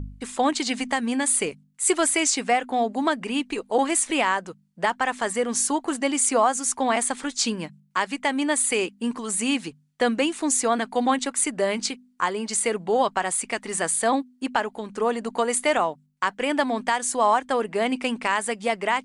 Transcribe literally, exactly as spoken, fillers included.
Fonte de vitamina C. Se você estiver com alguma gripe ou resfriado, dá para fazer uns sucos deliciosos com essa frutinha. A vitamina C, inclusive, também funciona como antioxidante, além de ser boa para a cicatrização e para o controle do colesterol. Aprenda a montar sua horta orgânica em casa, guia grátis.